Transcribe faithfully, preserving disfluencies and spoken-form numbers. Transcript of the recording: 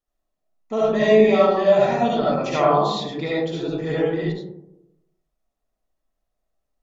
But maybe I'll never have another chance to get to the pyramid.